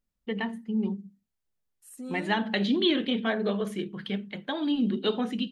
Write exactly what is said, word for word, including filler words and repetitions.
pedacinho. Mas a- Sim. admiro quem faz igual você, porque é, é tão lindo. Eu consegui